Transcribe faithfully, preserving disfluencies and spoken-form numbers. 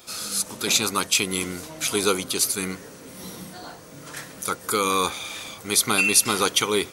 skutečně s nadšením, šli za vítězstvím. Tak my jsme, my jsme začali